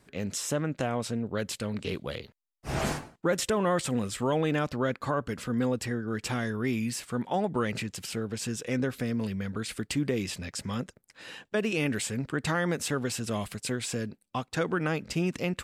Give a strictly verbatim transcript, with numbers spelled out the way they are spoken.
and seven thousand Redstone Gateway. Redstone Arsenal is rolling out the red carpet for military retirees from all branches of services and their family members for two days next month. Betty Anderson, Retirement Services Officer, said October nineteenth and